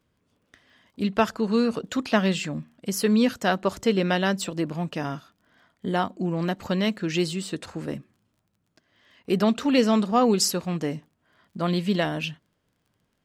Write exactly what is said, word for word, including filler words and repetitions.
Ils parcoururent toute la région et se mirent à apporter les malades sur des brancards, là où l'on apprenait que Jésus se trouvait. Et dans tous les endroits où ils se rendaient, dans les villages,